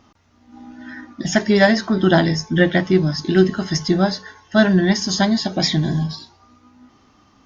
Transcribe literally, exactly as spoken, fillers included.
Las actividades culturales, recreativas y lúdico-festivas fueron en estos años apasionadas.